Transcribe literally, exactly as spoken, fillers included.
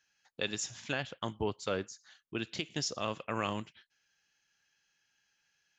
that is flat on both sides with a thickness of around